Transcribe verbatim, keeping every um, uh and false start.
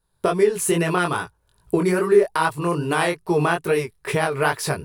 तमिल सिनेमामा उनीहरूले आफ्नो नायकको मात्रै ख्याल राख्छन्।